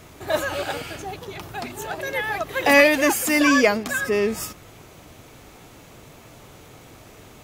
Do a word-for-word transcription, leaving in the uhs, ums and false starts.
Oh, the silly youngsters.